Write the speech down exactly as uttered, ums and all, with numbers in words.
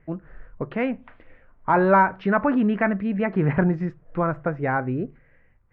οκ. Okay. Αλλά κοινά που γινήκαν επί διακυβέρνησης του Αναστασιάδη